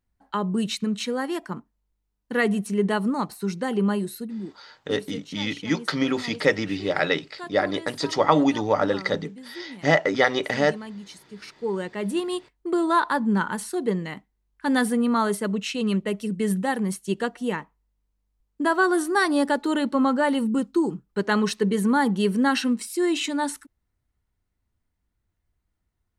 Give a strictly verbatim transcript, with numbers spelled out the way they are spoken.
обычным человеком. родители давно обсуждали мою судьбу. يكمل في كذبه عليك، يعني أنت تعوده على الكذب. يعني هذا магических школ и академий была одна особенная. Она занималась обучением таких бездарностей, как я. Давала знания, которые помогали в быту, потому что без магии в нашем все еще насквозь